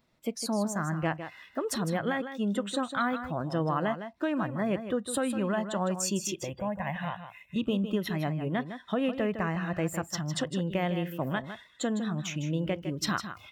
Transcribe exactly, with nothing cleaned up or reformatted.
即疏散嘅。咁尋日咧，建築商 Icon 就話咧，居民咧亦都需要咧再次撤離該大廈，以便調查人員咧可以對大廈第十層出現嘅裂縫咧進行全面嘅調查。